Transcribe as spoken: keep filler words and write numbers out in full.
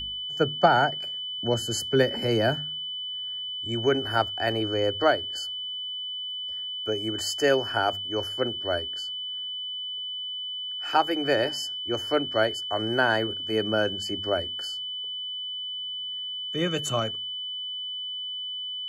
If the back was to split here, you wouldn't have any rear brakes, but you would still have your front brakes. Having this, your front brakes are now the emergency brakes. The other type